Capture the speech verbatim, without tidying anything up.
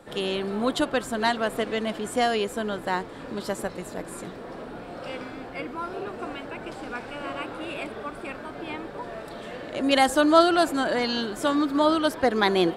Que mucho personal va a ser beneficiado y eso nos da mucha satisfacción. El, el módulo comenta que se va a quedar aquí, ¿es por cierto tiempo? Eh, mira, son módulos, el, son módulos permanentes.